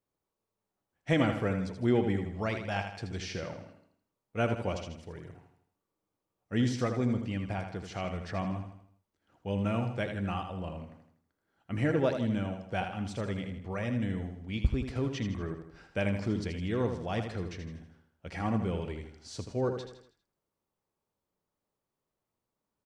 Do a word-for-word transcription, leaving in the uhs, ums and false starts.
Hey, my friends, we will be right back to the show. But I have a question for you. Are you struggling with the impact of childhood trauma? Well, know that you're not alone. I'm here to let you know that I'm starting a brand new weekly coaching group that includes a year of live coaching, accountability, support,